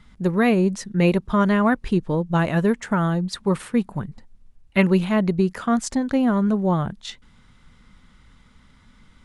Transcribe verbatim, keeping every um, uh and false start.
The raids made upon our people by other tribes were frequent, and we had to be constantly on the watch.